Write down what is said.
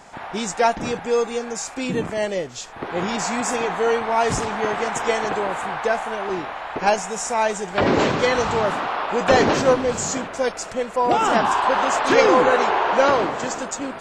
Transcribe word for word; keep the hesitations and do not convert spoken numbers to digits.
He's got the ability and the speed advantage, and he's using it very wisely here against Ganondorf, who definitely has the size advantage. And Ganondorf with that German suplex pinfall attempt. Could this be it already? No, just a two.